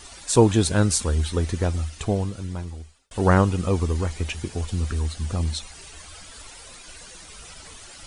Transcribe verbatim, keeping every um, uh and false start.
Soldiers and slaves lay together, torn and mangled, around and over the wreckage of the automobiles and guns.